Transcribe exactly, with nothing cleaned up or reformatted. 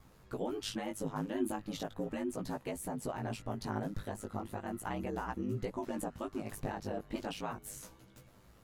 Grund, schnell zu handeln, sagt die Stadt Koblenz und hat gestern zu einer spontanen Pressekonferenz eingeladen. Der Koblenzer Brückenexperte Peter Schwarz.